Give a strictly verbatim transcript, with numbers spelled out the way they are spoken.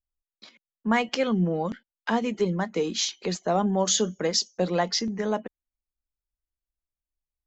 Michael Moore ha dit ell mateix que estava molt sorprès per l'èxit de la pel·lícula.